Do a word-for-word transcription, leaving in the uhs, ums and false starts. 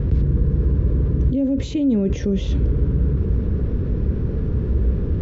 Я вообще не учусь.